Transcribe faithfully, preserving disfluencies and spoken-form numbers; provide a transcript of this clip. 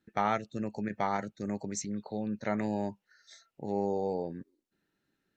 partono, come partono, come si incontrano o